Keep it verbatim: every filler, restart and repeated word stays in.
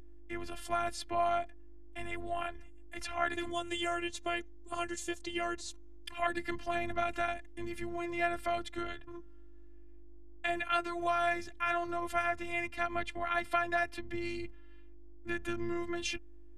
It was a flat spot, and they won. It's hard to... They won the yardage by one hundred fifty yards. Hard to complain about that. And if you win the N F L, it's good. And otherwise, I don't know if I have to handicap much more. I find that to be that the movement should